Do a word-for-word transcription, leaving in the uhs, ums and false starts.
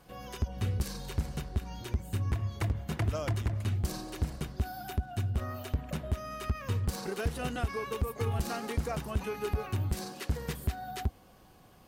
Logic. Prevention go go go go one time they got control.